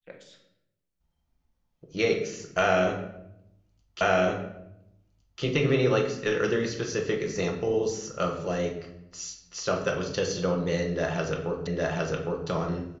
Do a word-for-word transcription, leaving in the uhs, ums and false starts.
Yes. Yikes. Uh, uh, can you think of any like? Are there any specific examples of like s- stuff that was tested on men that hasn't worked on